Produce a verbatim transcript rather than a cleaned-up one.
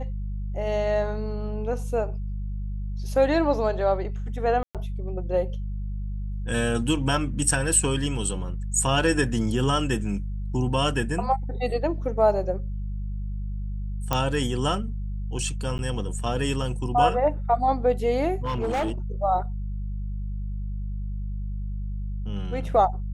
Ee, nasıl? Söylüyorum o zaman cevabı. İpucu veremem çünkü bunda direkt. Ee, dur ben bir tane söyleyeyim o zaman. Fare dedin, yılan dedin, kurbağa dedin. Tamam, böceği dedim, kurbağa dedim. Fare, yılan. O şıkkı anlayamadım. Fare, yılan, kurbağa. Fare, hamam böceği, Hamam yılan, böceği. kurbağa. Hmm. Which one?